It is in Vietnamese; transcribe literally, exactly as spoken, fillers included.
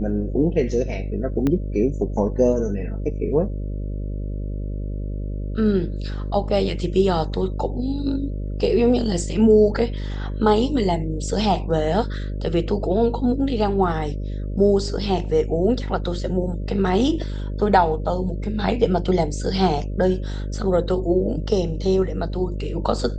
mình uống thêm sữa hạt thì nó cũng giúp kiểu phục hồi cơ rồi này nọ cái kiểu ấy. Ừ, ok, vậy thì bây giờ tôi cũng kiểu giống như là sẽ mua cái máy mà làm sữa hạt về á. Tại vì tôi cũng không có muốn đi ra ngoài mua sữa hạt về uống. Chắc là tôi sẽ mua một cái máy, tôi đầu tư một cái máy để mà tôi làm sữa hạt đi, xong rồi tôi uống kèm theo để mà tôi kiểu có sức